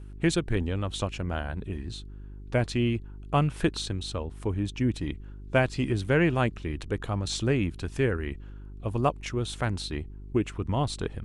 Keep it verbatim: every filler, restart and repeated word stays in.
His opinion of such a man is, that he unfits himself for his duty, that he is very likely to become a slave to theory, a voluptuous fancy which would master him.